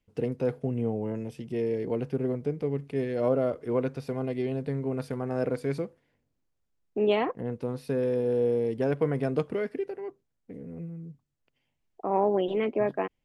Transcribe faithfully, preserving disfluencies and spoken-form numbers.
treinta de junio, weón. Así que igual estoy recontento porque ahora, igual esta semana que viene tengo una semana de receso. ¿Ya? Entonces, ya después me quedan dos pruebas escritas, ¿no? Sí, no, no, no. Oh, buena, qué bacán.